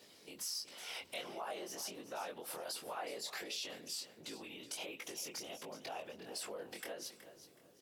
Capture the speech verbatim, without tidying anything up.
It's, and why is this even valuable for us? Why, as Christians, do we need to take this example and dive into this word? Because